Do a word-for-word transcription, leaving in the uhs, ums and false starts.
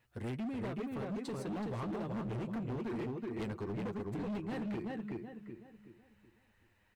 ரெடிமேடாவே furnitures எல்லாம் வாங்கலாமா நினைக்கும் போது எனக்கு ரொம்ப ரொம்ப இருக்கு.